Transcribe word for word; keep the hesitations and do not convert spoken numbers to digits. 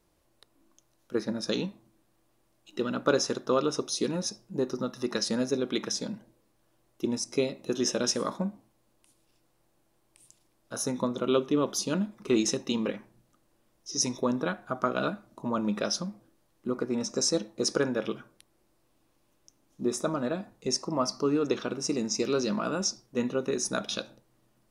Presionas ahí y te van a aparecer todas las opciones de tus notificaciones de la aplicación. Tienes que deslizar hacia abajo hasta encontrar la última opción que dice timbre. Si se encuentra apagada, como en mi caso, lo que tienes que hacer es prenderla. De esta manera es como has podido dejar de silenciar las llamadas dentro de Snapchat.